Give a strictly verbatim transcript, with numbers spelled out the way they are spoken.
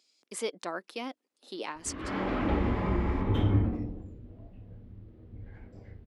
"Is it dark yet?" he asked.